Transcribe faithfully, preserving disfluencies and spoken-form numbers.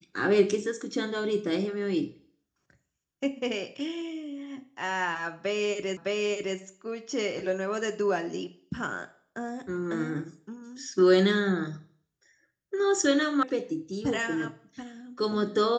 A ver, ¿qué está escuchando ahorita? Déjeme oír. A ver, a ver, escuche lo nuevo de Dua Lipa. Ah, ah, Mm, mm. suena, no suena muy repetitivo, Pra, como, pra, como pra. todo